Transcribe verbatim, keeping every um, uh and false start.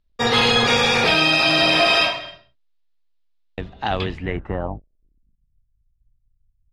Five hours later.